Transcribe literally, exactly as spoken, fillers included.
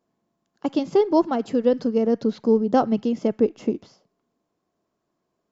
I can send both my children together to school without making separate trips